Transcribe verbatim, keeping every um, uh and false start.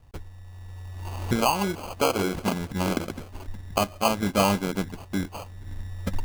It always stutters when it's moved. I thought it always did it.